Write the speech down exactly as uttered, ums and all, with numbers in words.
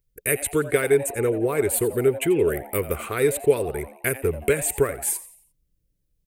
expert guidance, and a wide assortment of jewelry of the highest quality at the best price.